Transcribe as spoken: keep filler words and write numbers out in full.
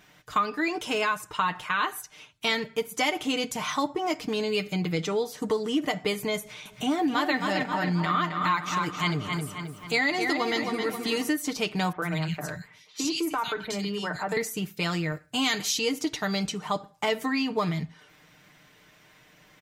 Conquering Chaos podcast, and it's dedicated to helping a community of individuals who believe that business and motherhood are not actually enemies. Erin is the woman who refuses to take no for an answer. She sees opportunity where others see failure, and she is determined to help every woman